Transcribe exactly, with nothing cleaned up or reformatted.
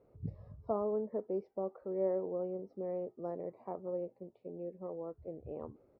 Following her baseball career, Williams married Leonard Haverly and continued her work in A M.